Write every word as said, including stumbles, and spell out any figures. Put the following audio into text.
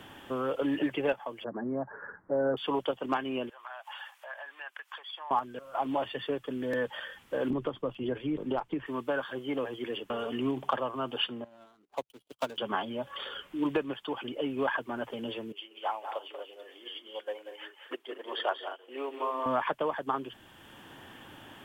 الالتفاف حول الجمعية. السلطات المعنية على المؤسسات المنتصبة في جرجير اللي يعطيه في مبالغ هزيلة وهزيلة جدا. اليوم قررنا باش نحط استقالة جماعية والباب مفتوح لأي واحد معناتها ينجم يجي يعاون ولا يدير المساعدة. اليوم حتى واحد ما عنده